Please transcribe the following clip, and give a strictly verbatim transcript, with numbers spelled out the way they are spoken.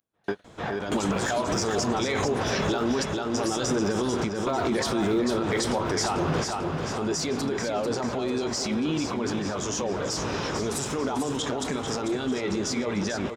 como el mercado artesanal de San Alejo, las muestras anales del Cerro Tierra y la exposición del Expo Artesano, donde cientos de creadores han podido exhibir y comercializar sus obras. En estos programas buscamos que la artesanía de Medellín siga brillando.